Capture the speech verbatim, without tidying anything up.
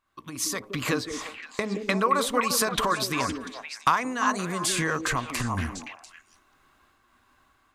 sick because, and, and notice what he said towards the end. I'm not even sure Trump can win.